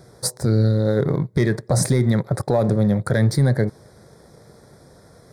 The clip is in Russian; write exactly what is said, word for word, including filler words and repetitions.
перед последним откладыванием карантина, как